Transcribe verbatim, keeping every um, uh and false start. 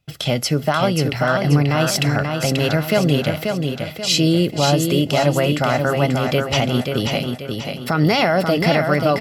Kids who valued her and were nice to her. They made her feel needed. She was the getaway driver when they did petty thieving. From there, they could have revoked